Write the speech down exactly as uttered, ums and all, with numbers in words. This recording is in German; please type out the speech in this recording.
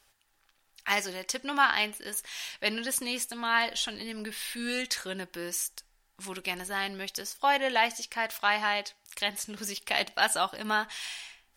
Also der Tipp Nummer eins ist, wenn du das nächste Mal schon in dem Gefühl drinne bist, wo du gerne sein möchtest, Freude, Leichtigkeit, Freiheit, Grenzenlosigkeit, was auch immer,